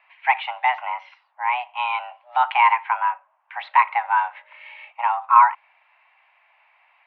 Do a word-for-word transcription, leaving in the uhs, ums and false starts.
friction business, right, and look at it from a perspective of, you know, our